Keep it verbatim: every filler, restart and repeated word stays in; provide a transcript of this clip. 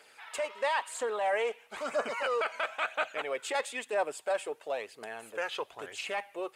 Take that, Sir Larry. Anyway, checks used to have a special place, man. Special the, place. The checkbook.